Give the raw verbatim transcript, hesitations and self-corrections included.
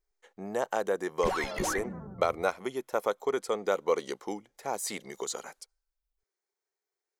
نه عدد واقعی سن بر نحوه تفکرتان درباره پول تأثیر می‌گذارد.